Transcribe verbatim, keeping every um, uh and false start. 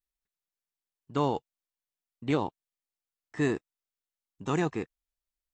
道、量、空、努力。